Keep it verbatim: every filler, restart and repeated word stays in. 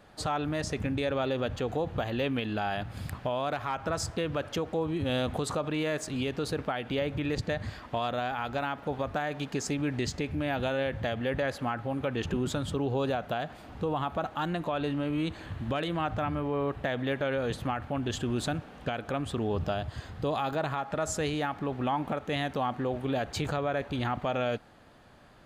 साल में second year वाले बच्चों को पहले मिल रहा है। और हाथरस के बच्चों को भी खुशखबरी है, ये तो सिर्फ आईटीआई की लिस्ट है। और अगर आपको पता है कि किसी भी डिस्ट्रिक्ट में अगर टैबलेट या स्मार्टफोन का डिस्ट्रीब्यूशन शुरू हो जाता है तो वहाँ पर अन्य कॉलेज में भी बड़ी मात्रा में वो टैबलेट और स्मार्टफोन डिस्ट्रीब्यूशन कार्यक्रम शुरू होता है। तो अगर हाथरस से ही आप लोग बिलोंग करते हैं तो आप लोगों के लिए अच्छी खबर है कि यहाँ पर